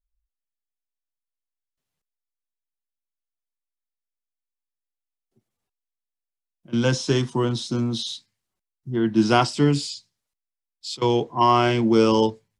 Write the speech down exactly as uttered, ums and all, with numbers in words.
And let's say, for instance, here disasters. So I will